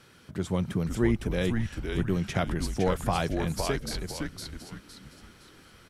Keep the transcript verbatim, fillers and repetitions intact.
Chapters one, two, and three today. We're doing chapters four, five, and six.